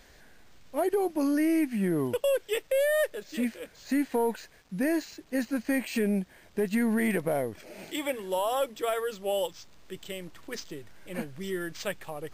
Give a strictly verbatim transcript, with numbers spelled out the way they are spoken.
I don't believe you. Oh, yes. See, see, folks, this is the fiction that you read about. Even Log Driver's Waltz became twisted in a weird, psychotic